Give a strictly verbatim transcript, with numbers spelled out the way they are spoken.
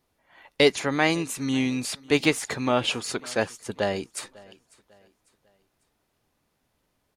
It remains Mune's biggest commercial success to date.